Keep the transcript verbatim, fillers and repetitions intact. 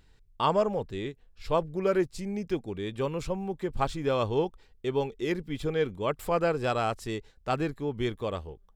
আমার মতে সবগুলারে চিহ্নিত করে জনসম্মুখে ফাঁসি দেওয়া হোক এবং এর পিছনের গডফাদার যারা আছে তাদেরকেও বের করা হোক